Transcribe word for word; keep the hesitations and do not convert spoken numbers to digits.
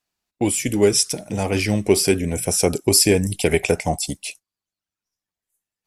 Au sud-ouest, la région possède une façade océanique avec l'Atlantique.